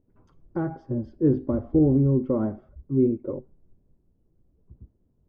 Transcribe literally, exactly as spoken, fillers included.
Access is by four-wheel drive vehicle.